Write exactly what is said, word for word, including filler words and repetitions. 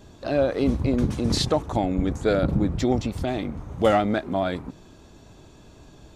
Uh, in, in, in Stockholm with, uh, with Georgie Fame, where I met my